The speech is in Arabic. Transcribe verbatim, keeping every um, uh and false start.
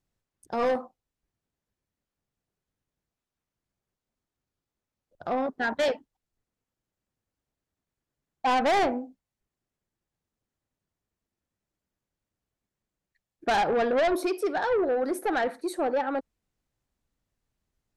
اه. اه تعبان. تعبان. ف ولا هو مشيتي بقى ولسه ما عرفتيش هو ليه عمل؟